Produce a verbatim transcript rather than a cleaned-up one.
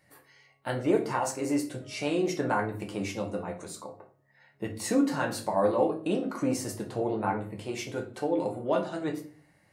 And their task is, is to change the magnification of the microscope. The two times Barlow increases the total magnification to a total of one hundred